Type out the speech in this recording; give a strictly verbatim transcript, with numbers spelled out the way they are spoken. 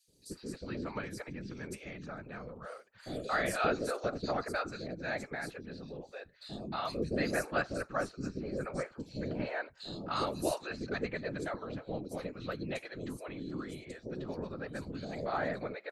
statistically somebody's going to get some N B A time down the road. All right, uh, so let's talk about this Gonzaga matchup just a little bit. Um, they've been less than impressive this season away from Spokane. Um, while this, I think I did the numbers at one point, it was like negative twenty-three is the total that they've been losing by, and when they get